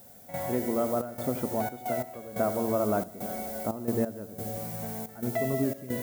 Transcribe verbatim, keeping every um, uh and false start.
Regular ভাড়া ছশো পঞ্চাশ টাকা, তবে ডাবল ভাড়া লাগবে, তাহলে দেওয়া যাবে। আমি কোনো কিছু